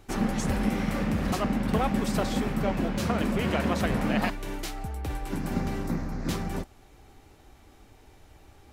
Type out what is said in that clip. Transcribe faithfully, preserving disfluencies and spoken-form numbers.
ただトラップした瞬間もかなり雰囲気ありましたけどね。